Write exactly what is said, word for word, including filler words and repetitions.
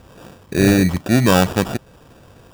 Et du coup, bah, on se retrouve